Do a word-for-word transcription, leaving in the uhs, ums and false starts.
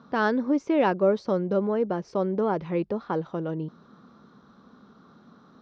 তান হৈছে ৰাগৰ ছন্দময় বা ছন্দ আধাৰিত সালসলনি।